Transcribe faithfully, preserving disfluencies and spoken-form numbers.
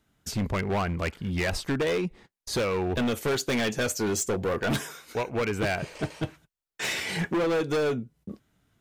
seventeen point one like yesterday. So, and the first thing I tested is still broken. What what is that? Well, the, the